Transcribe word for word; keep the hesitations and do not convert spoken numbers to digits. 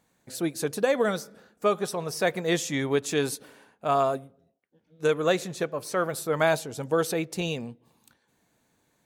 next week. So today we're going to focus on the second issue, which is uh, the relationship of servants to their masters. In verse eighteen,